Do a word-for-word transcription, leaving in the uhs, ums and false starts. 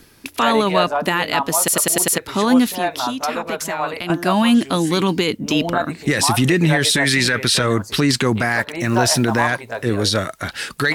follow up that episode, pulling a few key topics out and going a little bit deeper. Yes, if you didn't hear Susie's episode, please go back and listen to that. It was a great